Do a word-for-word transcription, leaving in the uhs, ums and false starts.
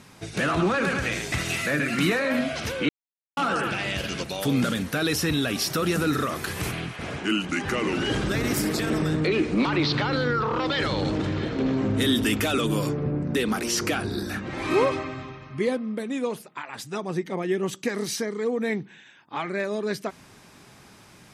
de la muerte, del bien y del mal. Fundamentales en la historia del rock. El Decálogo. El Mariscal Romero. El Decálogo de Mariscal. Uh, bienvenidos a las damas y caballeros que se reúnen alrededor de esta